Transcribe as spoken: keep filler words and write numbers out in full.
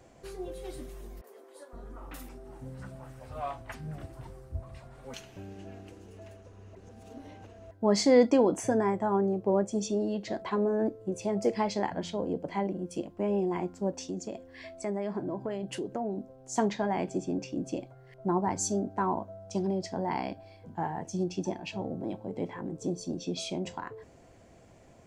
视力确实不是很好。是啊。我是第五次来到尼泊尔进行医诊，他们以前最开始来的时候也不太理解，不愿意来做体检，现在有很多会主动上车来进行体检。老百姓到健康列车来呃进行体检的时候，我们也会对他们进行一些宣传。